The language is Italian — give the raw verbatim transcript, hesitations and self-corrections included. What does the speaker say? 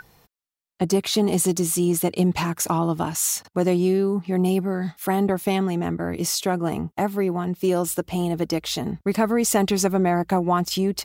Addiction is a disease that impacts all of us. Whether you, your neighbor, friend, or family member is struggling, everyone feels the pain of addiction. Recovery Centers of America wants you to